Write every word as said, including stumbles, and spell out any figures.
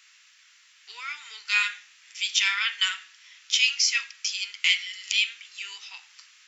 Arumugam Vijiaratnam, Chng Seok Tin and Lim Yew Hock.